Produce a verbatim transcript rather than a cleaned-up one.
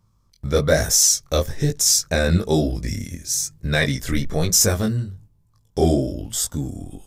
The best of hits and oldies. ninety-three point seven Old School.